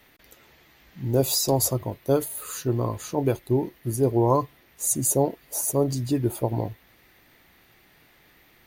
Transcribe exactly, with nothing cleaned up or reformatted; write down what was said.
neuf cent cinquante-neuf chemin Chamberthaud, zéro un, six cents Saint-Didier-de-Formans